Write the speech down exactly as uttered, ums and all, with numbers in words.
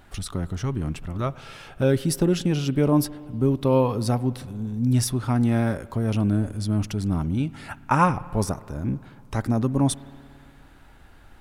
wszystko jakoś objąć, prawda? Historycznie rzecz biorąc, był to zawód niesłychanie kojarzony z mężczyznami, a poza tym, tak na dobrą sprawę,